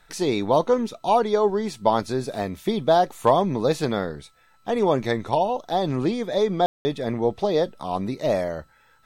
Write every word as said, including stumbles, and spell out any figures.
Galaxy welcomes audio responses and feedback from listeners. Anyone can call and leave a message and we'll play it on the air.